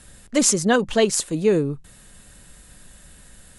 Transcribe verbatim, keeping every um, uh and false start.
This is no place for you.